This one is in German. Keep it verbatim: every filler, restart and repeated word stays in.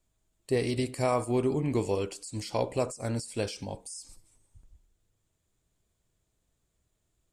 Der Edeka wurde ungewollt zum Schauplatz eines Flashmobs.